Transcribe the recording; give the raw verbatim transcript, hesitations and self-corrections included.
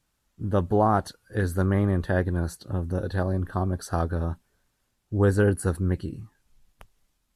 The Blot is the main antagonist of the Italian comic saga "Wizards of Mickey".